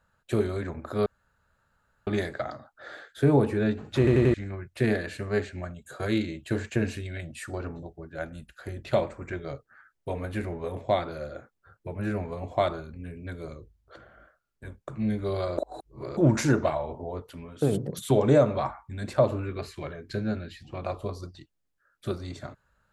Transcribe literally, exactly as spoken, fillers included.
就有一种割裂感了。所以我觉得这这也是为什么你可以，就是正是因为你去过这么多国家，你可以跳出这个我们这种文化的，我们这种文化的那那个那那个呃固执吧，我我怎么对的。锁链吧，你能跳出这个锁链，真正的去做到做自己，做自己想。